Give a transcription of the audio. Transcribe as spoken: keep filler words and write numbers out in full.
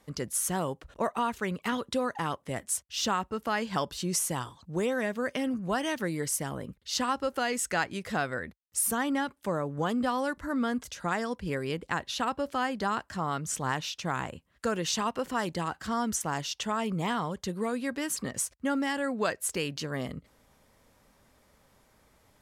scented soap, or offering outdoor outfits, Shopify helps you sell. Wherever and whatever you're selling, Shopify's got you covered. Sign up for a one dollar per month trial period at shopify.com slash try. Go to shopify.com slash try now to grow your business, no matter what stage you're in.